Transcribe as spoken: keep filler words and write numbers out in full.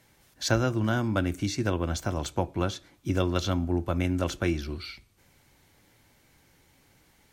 S'ha de donar en benefici del benestar dels pobles i del desenvolupament dels països.